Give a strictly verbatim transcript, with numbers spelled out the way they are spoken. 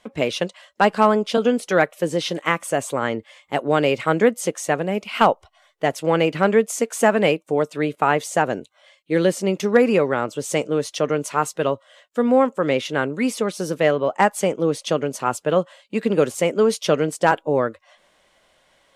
patient by calling Children's Direct Physician Access Line at one eight hundred, six seven eight, HELP. That's one eight hundred, six seven eight, four three five seven. You're listening to Radio Rounds with Saint Louis Children's Hospital. For more information on resources available at Saint Louis Children's Hospital, you can go to s t louis children's dot org.